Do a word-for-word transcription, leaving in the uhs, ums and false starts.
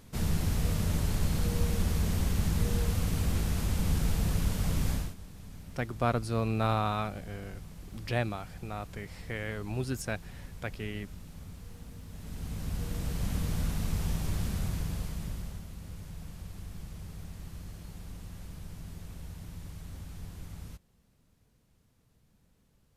Tak bardzo na y, dżemach, na tych y, muzyce takiej